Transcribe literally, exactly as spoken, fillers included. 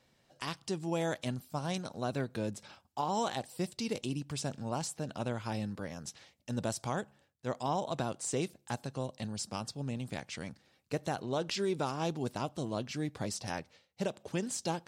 activewear, and fine leather goods, all at fifty to eighty percent less than other high-end brands. And the best part? They're all about safe, ethical, and responsible manufacturing. Get that luxury vibe without the luxury price tag. Hit up quince dot